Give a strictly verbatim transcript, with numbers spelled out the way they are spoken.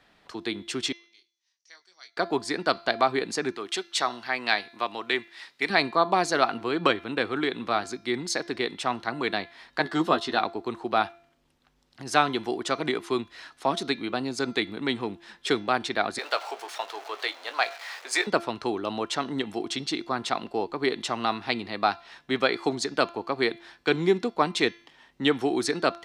Thủ tỉnh chủ trì. Các cuộc diễn tập tại ba huyện sẽ được tổ chức trong hai ngày và một đêm, tiến hành qua ba giai đoạn với bảy vấn đề huấn luyện và dự kiến sẽ thực hiện trong tháng mười này, căn cứ vào chỉ đạo của quân khu ba. Giao nhiệm vụ cho các địa phương, Phó Chủ tịch Ủy ban nhân dân tỉnh Nguyễn Minh Hùng, trưởng ban chỉ đạo diễn tập khu vực phòng thủ của tỉnh nhấn mạnh, diễn tập phòng thủ là một trong những nhiệm vụ chính trị quan trọng của các huyện trong năm hai nghìn không trăm hai mươi ba. Vì vậy, khung diễn tập của các huyện cần nghiêm túc quán triệt nhiệm vụ diễn tập